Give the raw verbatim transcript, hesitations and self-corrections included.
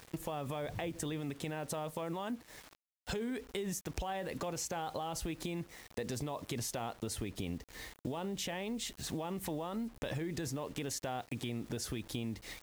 five oh, eight one one, the Kennard Tire phone line. Who is the player that got a start last weekend that does not get a start this weekend? One change, one for one, but who does not get a start again this weekend?